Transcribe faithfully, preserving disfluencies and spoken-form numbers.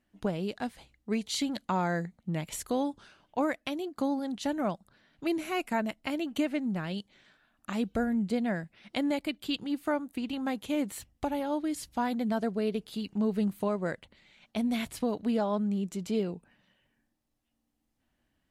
way of reaching our next goal or any goal in general. I mean, heck, on any given night, I burn dinner, and that could keep me from feeding my kids, but I always find another way to keep moving forward, and that's what we all need to do.